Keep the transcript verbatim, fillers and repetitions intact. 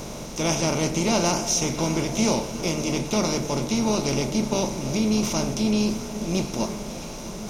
Tras la retirada se convirtió en director deportivo del equipo Vini Fantini Nippon.